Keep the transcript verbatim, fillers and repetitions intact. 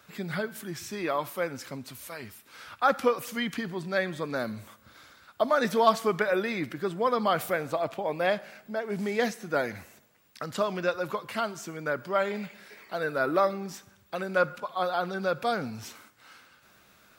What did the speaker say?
we can hopefully see our friends come to faith. I put three people's names on them. I might need to ask for a bit of leave because one of my friends that I put on there met with me yesterday and told me that they've got cancer in their brain and in their lungs and in their and in their bones.